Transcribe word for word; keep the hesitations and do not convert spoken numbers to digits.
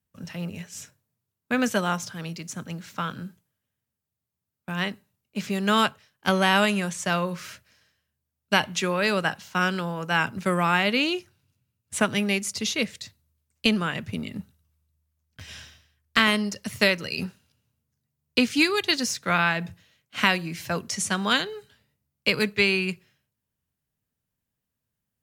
spontaneous. When was the last time you did something fun, right? If you're not allowing yourself that joy or that fun or that variety, something needs to shift, in my opinion. And thirdly, if you were to describe how you felt to someone, it would be